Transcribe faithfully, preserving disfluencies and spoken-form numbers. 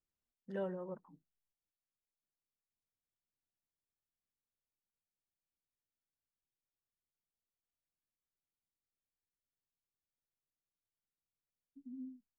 Lo logró.